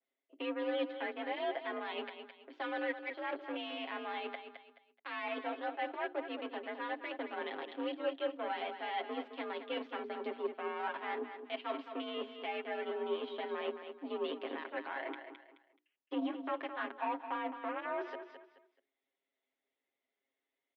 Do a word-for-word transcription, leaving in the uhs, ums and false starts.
be really targeted and like if someone reaches out to me, I'm like, I don't know if I can work with you because there's not a free component. Like, can we do a giveaway so at least can like give something to people? And it helps me stay really niche and like unique in that regard. Do you focus on all five boroughs?